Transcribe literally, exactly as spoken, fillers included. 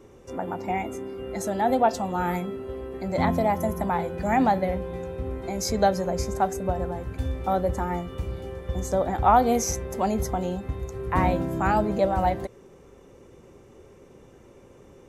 like my parents. And so now they watch online, and then after that I sent it to my grandmother, and she loves it. Like, she talks about it like all the time. And so in August twenty twenty, I finally gave my life